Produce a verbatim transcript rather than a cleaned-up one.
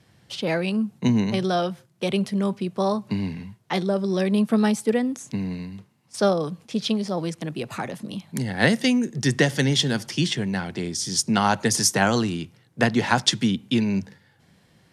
sharing. Mm-hmm. I love getting to know people. Mm-hmm. I love learning from my students. Mm. So teaching is always going to be a part of me. Yeah, and I think the definition of teacher nowadays is not necessarily that you have to be in